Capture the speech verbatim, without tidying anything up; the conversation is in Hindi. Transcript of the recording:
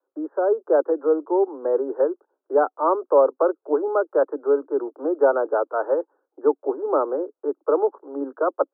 ईसाई कैथेड्रल को मैरी हेल्प या आमतौर पर कोहिमा कैथेड्रल के रूप में जाना जाता है, जो कोहिमा में एक प्रमुख मील का पत्थर